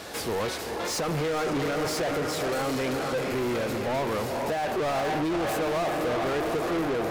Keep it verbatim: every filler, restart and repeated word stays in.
floors, some here even on the second surrounding the, the, uh, the ballroom, that uh, we will fill up uh, very quickly with